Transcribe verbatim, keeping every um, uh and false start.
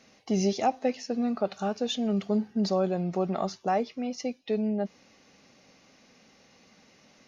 Die sich abwechselnden quadratischen und runden Säulen wurden aus gleichmäßig dünnen